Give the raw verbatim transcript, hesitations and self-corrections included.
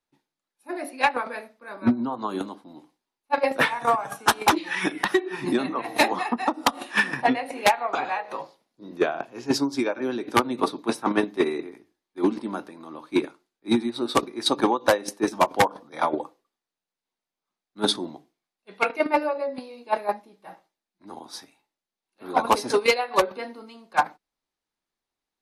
¿Sabe cigarro? A ver, prueba. No, no, yo no fumo. ¿Sabe cigarro así? Yo no fumo. Sale cigarro barato. Ya, ese es un cigarrillo electrónico supuestamente de última tecnología. Y eso, eso, eso que bota este es vapor de agua. No es humo. ¿Y por qué me duele mi gargantita? No sé. Es como si estuvieran golpeando un inca.